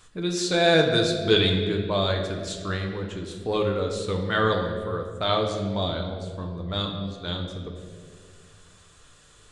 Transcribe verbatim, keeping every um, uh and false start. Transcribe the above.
It is sad this bidding goodbye to the stream which has floated us so merrily for a thousand miles from the mountains down to the